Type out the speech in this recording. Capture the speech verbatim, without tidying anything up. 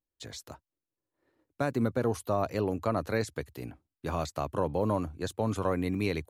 Päätimme perustaa Ellun Kanat Respektin ja haastaa pro bonon ja sponsoroinnin mielikuvia